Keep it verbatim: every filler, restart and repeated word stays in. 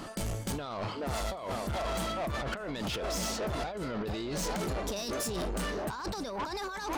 No. No. Oh, oh, oh. Cartman chips. I remember these. ケチ。後でお金払うか